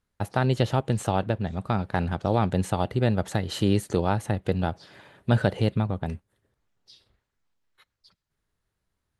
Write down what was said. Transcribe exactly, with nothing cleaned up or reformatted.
พาสต้านี่จะชอบเป็นซอสแบบไหนมากกว่ากันครับระหว่างเป็นซอสที่เป็นแบบใส่ชีสหรือว่าใส่เป็นแบบมะเขือเทศมากกว่ากัน